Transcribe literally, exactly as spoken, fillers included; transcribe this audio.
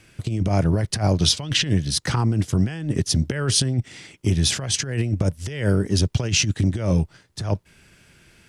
Talking about erectile dysfunction, it is common for men. It's embarrassing. It is frustrating, but there is a place you can go to help